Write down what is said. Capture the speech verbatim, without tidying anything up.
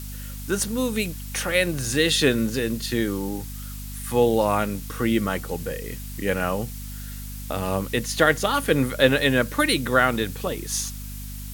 This movie transitions into full-on pre-Michael Bay, you know? Um, it starts off in, in in a pretty grounded place.